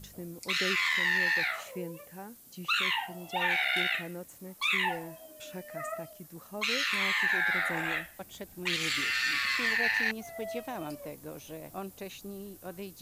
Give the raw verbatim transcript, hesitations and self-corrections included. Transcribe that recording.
rocznym odejściem Jego w święta, dzisiaj w poniedziałek wielkanocny czuję przekaz taki duchowy na jakieś odrodzenie. Odszedł mój rówieśnik. Raczej nie spodziewałam tego, że on wcześniej odejdzie.